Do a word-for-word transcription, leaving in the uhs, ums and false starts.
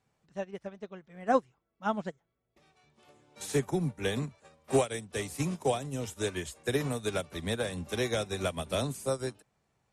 empezar directamente con el primer audio. Vamos allá. Se cumplen cuarenta y cinco años del estreno de la primera entrega de La Matanza de...